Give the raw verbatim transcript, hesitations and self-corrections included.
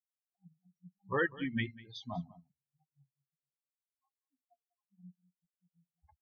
Where did you meet this man?